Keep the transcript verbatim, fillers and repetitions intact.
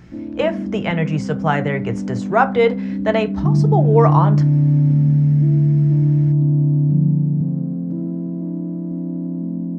If the energy supply there gets disrupted, then a possible war on